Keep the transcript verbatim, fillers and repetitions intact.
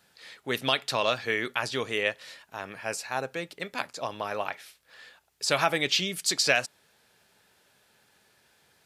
with Mike Toller, who, as you'll hear, um, has had a big impact on my life. So having achieved success